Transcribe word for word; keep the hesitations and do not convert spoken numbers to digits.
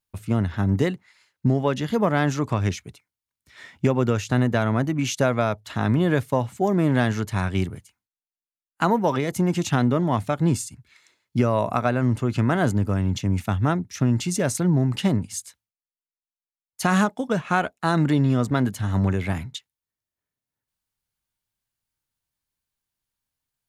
اطرافیان همدل مواجهه با رنج رو کاهش بدیم یا با داشتن درآمد بیشتر و تأمین رفاه فرم این رنج رو تغییر بدیم. اما واقعیت اینه که چندان موفق نیستیم، یا اقلاً اونطور که من از نگاه نیچه میفهمم چون این چیزی اصلا ممکن نیست. تحقق هر امری نیازمند تحمل رنج.